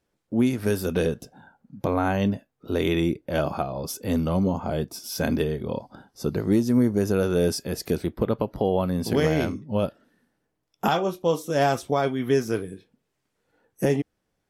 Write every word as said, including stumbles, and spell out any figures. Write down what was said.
we visited Blind Lady Ale House in Normal Heights, San Diego. So the reason we visited this is because we put up a poll on Instagram. Wait, what? I was supposed to ask why we visited. And you,